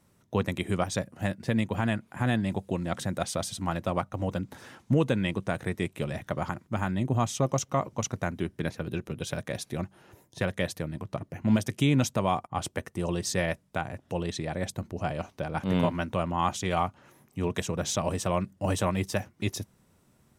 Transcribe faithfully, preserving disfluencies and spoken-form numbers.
kuitenkin hyvä. Se, se niin kuin hänen, hänen niin kuin kunniakseen tässä asiassa mainitaan, vaikka muuten, muuten niin kuin tämä kritiikki oli ehkä vähän, vähän niin kuin hassua, koska, koska tämän tyyppinen selvityspyyntö selkeästi on, selkeästi on niin kuin tarpeen. Mun mielestä kiinnostava aspekti oli se, että, että poliisijärjestön puheenjohtaja lähti mm. kommentoimaan asiaa julkisuudessa. Ohisalon, Ohisalon itse, itse